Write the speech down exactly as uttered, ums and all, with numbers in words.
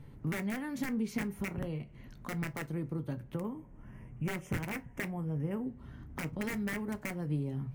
Veneren Sant Vicent Ferrer com a patró i protector, i el sagrat temor de Déu el poden veure cada dia.